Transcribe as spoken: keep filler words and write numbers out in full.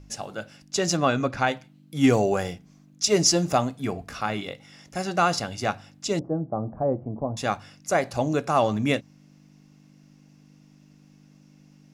吵的，健身房有没有开？有耶，健身房有开耶。但是大家想一下，健身房开的情况下，在同个大楼里面